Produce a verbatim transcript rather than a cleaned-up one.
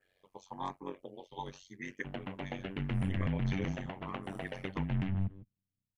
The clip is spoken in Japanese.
やっぱその後の放送で響いてくるので、今のうちですよ、あの、言ってきと。